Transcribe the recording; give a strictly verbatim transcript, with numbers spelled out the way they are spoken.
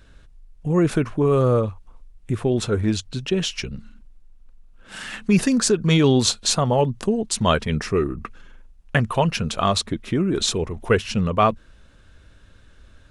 Or if it were, if also his digestion? Methinks at meals some odd thoughts might intrude, and conscience ask a curious sort of question about